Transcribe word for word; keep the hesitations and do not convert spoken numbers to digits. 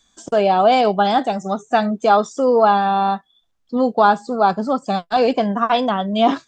水啊喂，我本来要讲什么香蕉树啊、木瓜树啊，可是我想要有一点太难了。